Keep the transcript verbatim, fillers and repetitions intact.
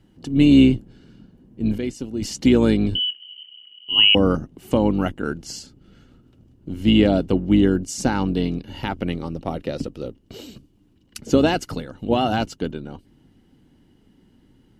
me invasively stealing or phone records via the weird sounding happening on the podcast episode. So that's clear. Well, that's good to know.